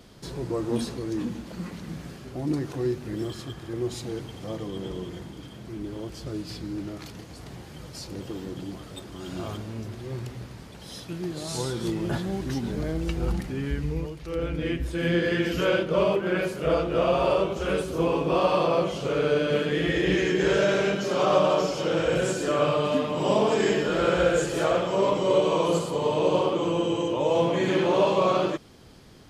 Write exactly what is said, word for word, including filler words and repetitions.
Blagoslovi one koji prinose, prinose darove ove, u ime Oca i Sina, Svetoga Duha. Amin. Svi mučenici, že dobre stradalčestvo vaše i vjenčaše sja, molite sjako Gospodu, pomilovati.